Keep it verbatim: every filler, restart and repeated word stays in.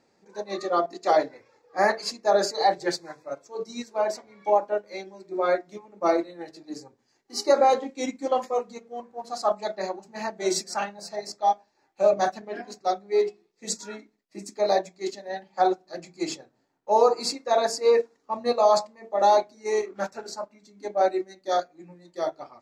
with the nature of the child and इसी तरह से adjustment पर. So these were some important aims divide given by the naturalism. इसके बाद जो curriculum पर ये कौन कौन सा subject है उसमें है basic science है इसका, mathematics, language, history, physical education and health education. और इसी तरह से हमने लास्ट में पढ़ा कि ये मेथड्स ऑफ टीचिंग के बारे में क्या इन्होंने क्या कहा.